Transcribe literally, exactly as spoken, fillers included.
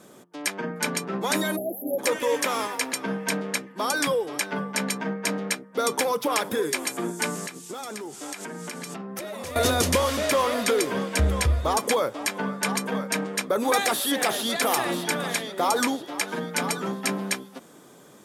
Mañana se toca malo, pero como tú haces, nano. El bon tonde, bakwe, benue kashika shika, kalu.